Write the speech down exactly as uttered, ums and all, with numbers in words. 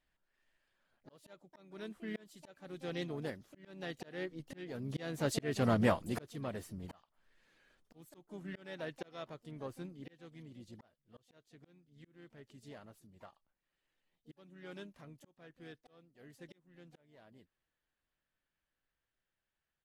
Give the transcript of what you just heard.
러시아 국방부는 훈련 시작 하루 전인 오늘 훈련 날짜를 이틀 연기한 사실을 전하며 이같이 말했습니다. 보스토크 훈련의 날짜가 바뀐 것은 이례적인 일이지만 러시아 측은 이유를 밝히지 않았습니다. 이번 훈련은 당초 발표했던 열세 개 훈련장이 아닌